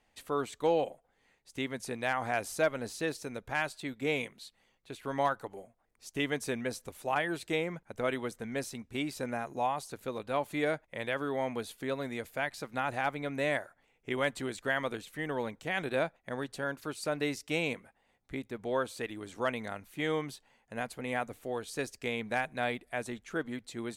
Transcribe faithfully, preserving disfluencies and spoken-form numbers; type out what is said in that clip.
first goal. Stevenson now has seven assists in the past two games. Just remarkable. Stevenson missed the Flyers game. I thought he was the missing piece in that loss to Philadelphia, and everyone was feeling the effects of not having him there. He went to his grandmother's funeral in Canada and returned for Sunday's game. Pete DeBoer said he was running on fumes, and that's when he had the four-assist game that night as a tribute to his